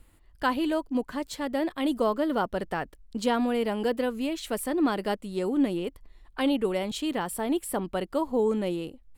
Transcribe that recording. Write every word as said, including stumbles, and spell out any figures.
काही लोक मुखाच्छादन आणि गॉगल वापरतात, ज्यामुळे रंगद्रव्ये श्वसनमार्गात येऊ नयेत आणि डोळ्यांशी रासायनिक संपर्क होऊ नये.